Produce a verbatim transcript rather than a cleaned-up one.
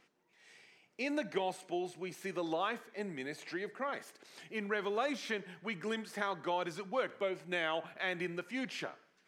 In the Gospels, we see the life and ministry of Christ. In Revelation, we glimpse how God is at work, both now and in the future.